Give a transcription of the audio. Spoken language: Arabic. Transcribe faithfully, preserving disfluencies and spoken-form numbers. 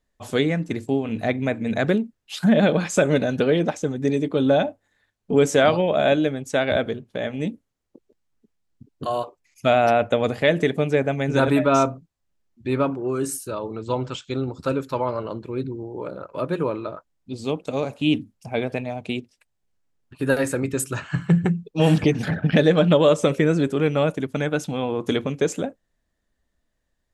حرفيا تليفون اجمد من ابل واحسن من اندرويد، احسن من الدنيا دي كلها، اه. وسعره اقل من سعر ابل، فاهمني؟ اه. فانت متخيل تليفون زي ده ما ينزل ده الا بيبقى بيبقى بأو اس او نظام تشغيل مختلف طبعا عن اندرويد و- وابل، ولا؟ بالظبط. اه اكيد حاجه تانية اكيد. كده هيسميه تسلا. ممكن غالبا هو اصلا في ناس بتقول ان هو تليفون هيبقى اسمه تليفون تسلا.